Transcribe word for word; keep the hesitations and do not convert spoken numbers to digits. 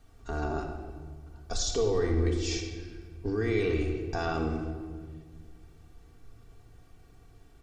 uh, a story which really um,